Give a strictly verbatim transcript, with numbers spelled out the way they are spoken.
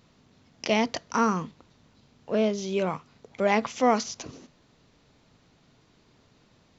Get on with your breakfast.